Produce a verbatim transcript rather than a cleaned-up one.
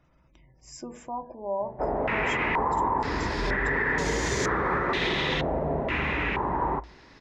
Suffolk Walk, National Post Office, Walton Grove.